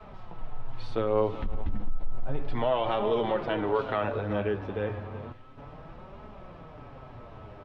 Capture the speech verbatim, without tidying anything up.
So I think tomorrow I'll have a little more time to work on it than I did today.